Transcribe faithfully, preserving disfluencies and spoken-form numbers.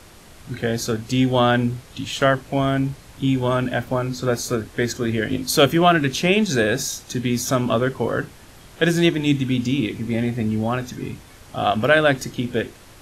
Okay, so D one, D sharp one, E one, F one, so that's basically here. So if you wanted to change this to be some other chord, it doesn't even need to be D, it could be anything you want it to be. Um, but I like to keep it